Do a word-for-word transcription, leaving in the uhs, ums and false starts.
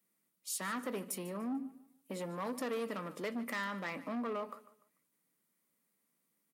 Saterdeitejûn is in motorrider om it libben kaam by in ûngelok